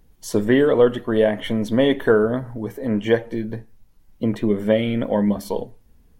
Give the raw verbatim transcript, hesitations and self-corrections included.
Severe allergic reactions may occur with injected into a vein or muscle.